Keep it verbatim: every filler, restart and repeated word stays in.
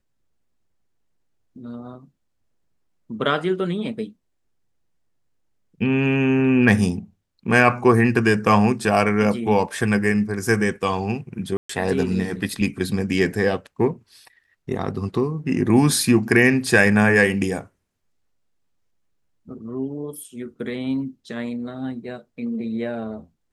अ, Brazil तो नहीं है कहीं? हम्म, नहीं। मैं आपको हिंट देता हूँ, चार जी आपको ऑप्शन अगेन फिर से देता हूँ, जो शायद जी जी हमने जी। पिछली क्विज में दिए थे आपको, याद हो तो, कि रूस, यूक्रेन, चाइना या इंडिया। रूस, यूक्रेन, चाइना या इंडिया?